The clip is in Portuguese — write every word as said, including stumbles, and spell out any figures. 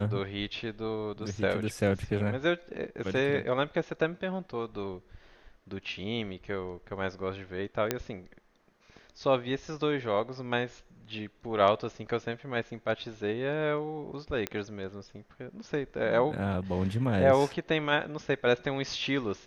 Do Heat e do, do do Heat e do Celtics, assim. Celtics, né? Mas eu, eu, Pode você- crer. eu lembro que você até me perguntou do, do time que eu, que eu mais gosto de ver e tal. E assim, só vi esses dois jogos, mas de por alto, assim, que eu sempre mais simpatizei é o- os Lakers mesmo, assim. Porque, não sei, é o, Ah, bom é o demais. que tem mais. Não sei, parece que tem um estilo, assim.